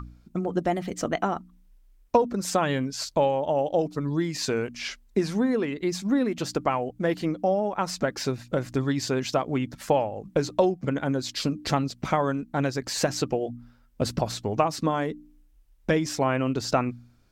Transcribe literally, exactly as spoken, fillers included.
and what the benefits of it are. Open science or, or open research is really, it's really just about making all aspects of, of the research that we perform as open and as tr- transparent and as accessible as possible. That's my baseline understanding